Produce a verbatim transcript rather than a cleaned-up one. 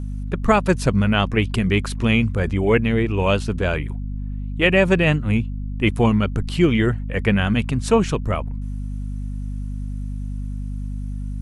The profits of monopoly can be explained by the ordinary laws of value, yet evidently they form a peculiar economic and social problem.